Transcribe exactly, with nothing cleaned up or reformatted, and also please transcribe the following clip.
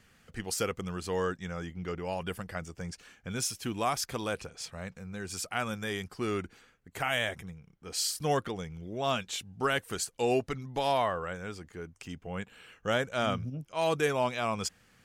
People set up in the resort. You know, you can go do all different kinds of things. And this is to Las Caletas, right? And there's this island. They include the kayaking, the snorkeling, lunch, breakfast, open bar, right? There's a good key point, right? Um, mm-hmm. All day long out on this.